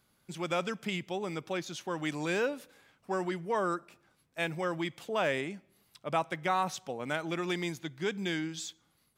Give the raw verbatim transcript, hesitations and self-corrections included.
with other people in the places where we live, where we work, and where we play about the gospel. And that literally means the good news